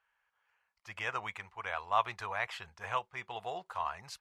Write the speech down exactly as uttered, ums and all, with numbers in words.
Together we can put our love into action to help people of all kinds